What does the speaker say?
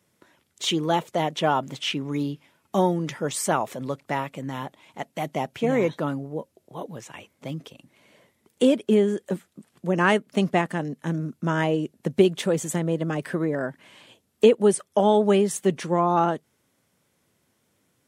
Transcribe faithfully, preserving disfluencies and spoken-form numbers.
she left that job that she re-owned herself and looked back in that at, at that period yeah. going, what, what was I thinking? It is – when I think back on, on my the big choices I made in my career, it was always the draw